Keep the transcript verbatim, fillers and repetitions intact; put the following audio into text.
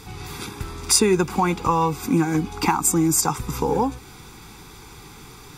to the point of, you know, counselling and stuff before.